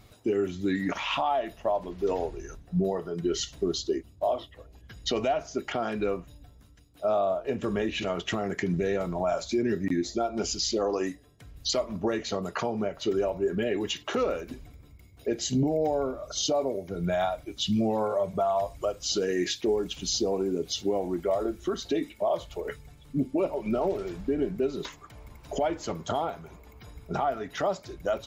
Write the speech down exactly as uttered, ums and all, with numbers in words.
there's the high probability of more than just first state depository. So that's the kind of uh, information I was trying to convey on the last interview. It's not necessarily something breaks on the COMEX or the L B M A, which it could. It's more subtle than that. It's more about, let's say, storage facility that's well regarded. First State Depository, well known, and has been in business for quite some time and, and highly trusted. That's